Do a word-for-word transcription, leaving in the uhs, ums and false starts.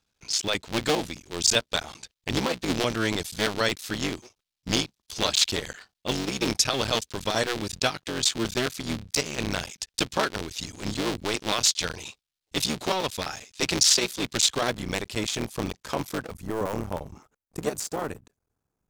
like Wegovy or Zepbound, and you might be wondering if they're right for you. Meet PlushCare, a leading telehealth provider with doctors who are there for you day and night to partner with you in your weight loss journey. If you qualify, they can safely prescribe you medication from the comfort of your own home. To get started,